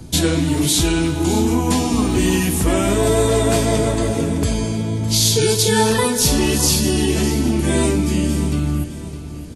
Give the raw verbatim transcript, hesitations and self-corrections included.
生有时无离分，是这样凄凄